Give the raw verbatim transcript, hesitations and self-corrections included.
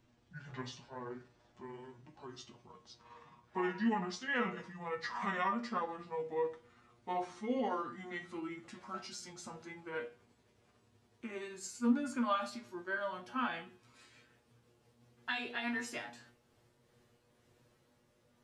you can justify the, the price difference. But I do understand if you want to try out a traveler's notebook before you make the leap to purchasing something that is something that's going to last you for a very long time, I, I understand.